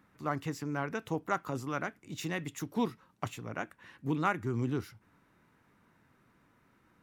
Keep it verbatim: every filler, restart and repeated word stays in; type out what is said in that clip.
yapılan kesimlerde toprak kazılarak içine bir çukur açılarak bunlar gömülür.